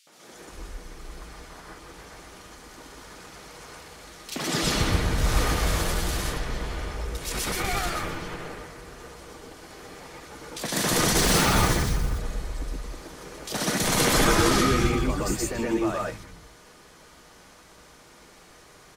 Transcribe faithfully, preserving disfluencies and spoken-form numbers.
Standing by.